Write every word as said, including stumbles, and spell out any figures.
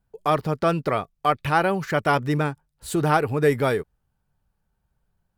अर्थतन्त्र अठारौँ शताब्दीमा सुधार हुँदै गयो।